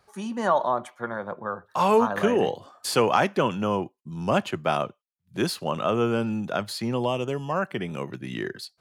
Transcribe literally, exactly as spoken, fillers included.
female entrepreneur that we're Oh, highlighting. Cool. So I don't know much about this one other than I've seen a lot of their marketing over the years.